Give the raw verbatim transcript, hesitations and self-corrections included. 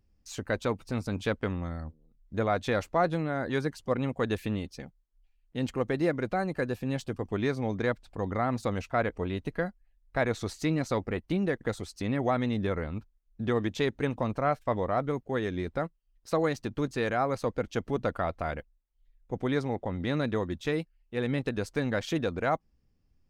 și ca cel puțin să începem de la aceeași pagină, eu zic să pornim cu o definiție. Enciclopedia Britanică definește populismul drept program sau mișcare politică care susține sau pretinde că susține oamenii de rând, de obicei prin contrast favorabil cu o elită sau o instituție reală sau percepută ca atare. Populismul combină, de obicei, elemente de stânga și de dreapta,